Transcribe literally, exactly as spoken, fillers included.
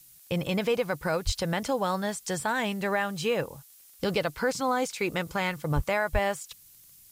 an innovative approach to mental wellness designed around you. You'll get a personalized treatment plan from a therapist,